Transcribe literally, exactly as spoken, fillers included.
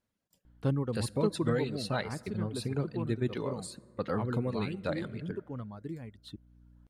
The spokes vary in size even on single individuals, but are commonly in diameter.